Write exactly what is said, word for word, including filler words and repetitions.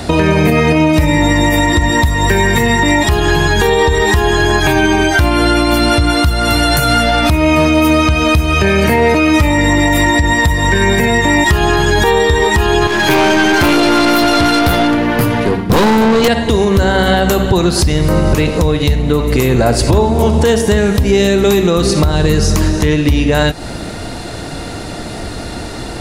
Por siempre oyendo que las voces del cielo y los mares te ligan.